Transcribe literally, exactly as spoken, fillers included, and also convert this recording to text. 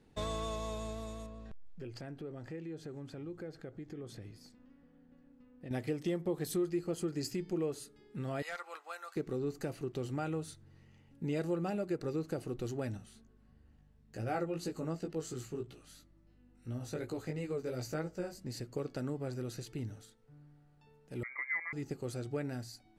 Del Santo Evangelio según San Lucas, capítulo seis. En aquel tiempo Jesús dijo a sus discípulos: No hay árbol bueno que produzca frutos malos, ni árbol malo que produzca frutos buenos. Cada árbol se conoce por sus frutos. No se recogen higos de las zarzas, ni se cortan uvas de los espinos. El que dice cosas buenas